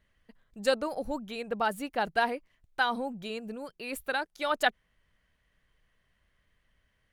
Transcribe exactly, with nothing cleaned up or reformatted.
ਜਦੋਂ ਉਹ ਗੇਂਦਬਾਜ਼ੀ ਕਰਦਾ ਹੈ ਤਾਂ ਉਹ ਗੇਂਦ ਨੂੰ ਇਸ ਤਰ੍ਹਾਂ ਕਿਉਂ ਚੱਟ